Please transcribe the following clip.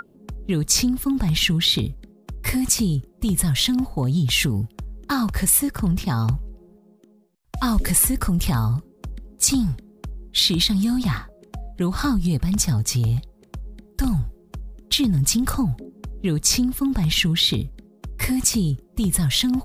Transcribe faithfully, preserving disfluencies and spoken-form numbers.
如清风般舒适，科技缔造生活艺术。奥克斯空调，奥克斯空调，静，时尚优雅，如皓月般皎洁；动，智能金控，如清风般舒适，科技缔造生活。